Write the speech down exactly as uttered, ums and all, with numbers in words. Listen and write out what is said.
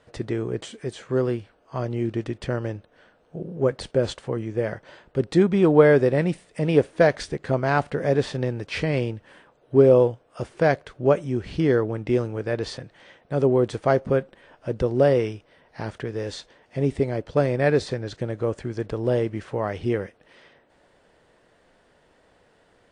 to do. It's it's really on you to determine what's best for you there. But do be aware that any any effects that come after Edison in the chain will affect what you hear when dealing with Edison. In other words, if I put a delay after this, anything I play in Edison is going to go through the delay before I hear it.